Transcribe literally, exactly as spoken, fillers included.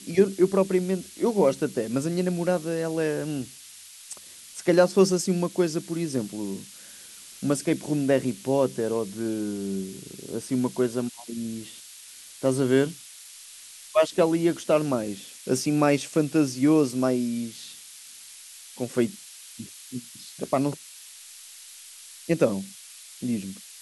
E eu, eu propriamente, eu gosto até, mas a minha namorada, ela é. hum, Se calhar se fosse assim uma coisa, por exemplo, uma escape room de Harry Potter ou de. Assim uma coisa mais. Estás a ver? Eu acho que ela ia gostar mais. Assim, mais fantasioso, mais. Com feito. Epá, não. Então, diz-me.